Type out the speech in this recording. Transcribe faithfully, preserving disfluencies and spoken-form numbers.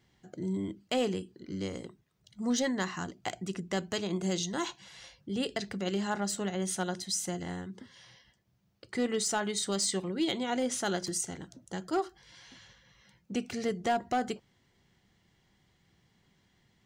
الآلي المجنحة، ديك الدابة اللي عندها جناح اللي ركب عليها الرسول عليه الصلاة والسلام. que le salut soit sur lui يعني عليه الصلاة والسلام. داكوغ، ديك الدابة ديك